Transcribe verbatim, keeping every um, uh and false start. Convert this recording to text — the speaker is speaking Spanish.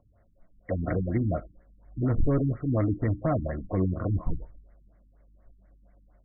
En bailarina, los toros no les enfada el color rojo.